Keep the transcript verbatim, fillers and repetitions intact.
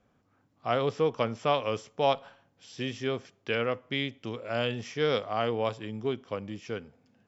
I also consult a sport physiotherapist to ensure I was in good condition